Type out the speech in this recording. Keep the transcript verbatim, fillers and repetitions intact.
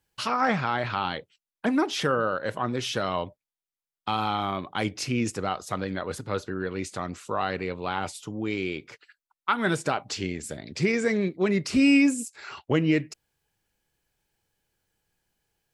Hi, hi, hi. I'm not sure if on this show um, I teased about something that was supposed to be released on Friday of last week. I'm going to stop teasing. Teasing, when you tease, when you